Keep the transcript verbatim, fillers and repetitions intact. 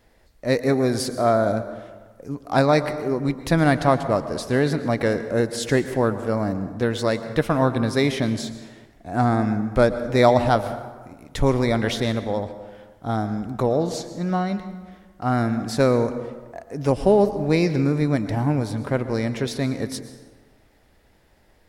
It, it was, uh, I like, we, Tim and I talked about this. There isn't like a, a straightforward villain. There's like different organizations, um, but they all have totally understandable um, goals in mind. Um, so the whole way the movie went down was incredibly interesting. It's